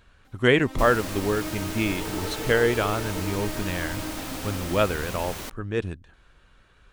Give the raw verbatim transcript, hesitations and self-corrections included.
The greater part of the work, indeed, was carried on in the open air, when the weather at all permitted.